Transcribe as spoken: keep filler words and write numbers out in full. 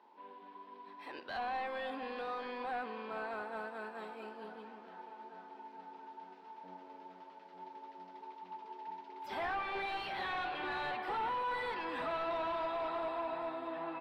and Byron on my mind. Tell me I'm not going home.